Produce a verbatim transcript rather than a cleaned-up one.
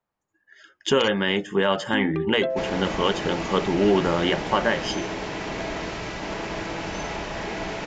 这类酶主要参与类固醇的合成和毒物的氧化代谢。